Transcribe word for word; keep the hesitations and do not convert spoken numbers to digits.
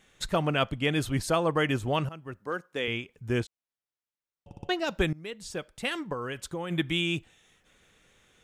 It's coming up again as we celebrate his one hundredth birthday this coming up in mid-September. It's going to be